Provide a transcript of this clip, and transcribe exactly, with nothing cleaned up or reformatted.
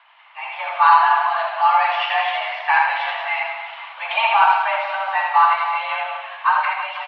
Thank you, Father, for the glorious church it establishes in. We give our spirituals and bodies to you, unconditionally.